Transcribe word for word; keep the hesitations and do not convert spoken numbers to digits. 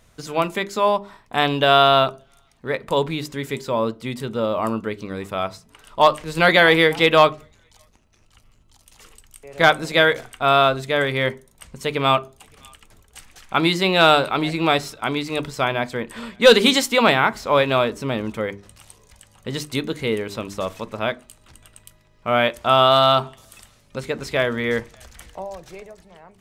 is one fix all, and uh, Popey is three fix all due to the armor breaking really fast. Oh, there's another guy right here, J-Dog. Crap, this guy, uh, this guy right here. Let's take him out. I'm using uh, I'm using my, I'm using a Poseidon axe right. Yo, did he just steal my axe? Oh wait, no, it's in my inventory. It just duplicated or some stuff. What the heck? All right, uh, let's get this guy over here. Oh, J-Dog's my